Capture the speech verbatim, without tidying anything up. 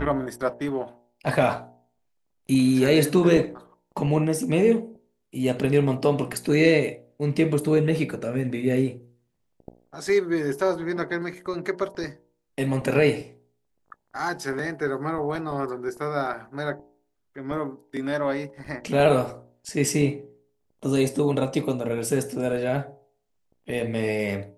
Pero administrativo. Ajá. Y ahí Excelente. estuve como un mes y medio y aprendí un montón porque estudié, un tiempo estuve en México también, viví ahí, Ah, sí, vi- estabas viviendo acá en México. ¿En qué parte? en Monterrey. Ah, excelente, lo mero bueno, donde está la mera, el mero dinero ahí. Claro, sí, sí. Entonces ahí estuve un rato y cuando regresé a estudiar allá, eh, me,